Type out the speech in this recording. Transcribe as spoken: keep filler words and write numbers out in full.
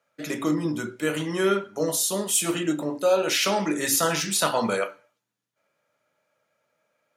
les communes de Périgneux, Bonson, Sury-le-Comtal, Chambles et Saint-Just-Saint-Rambert.